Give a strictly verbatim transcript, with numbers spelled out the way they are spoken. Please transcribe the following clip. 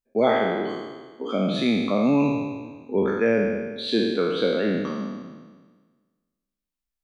واحد وخمسين قانون وكتاب ستة وسبعين قانون.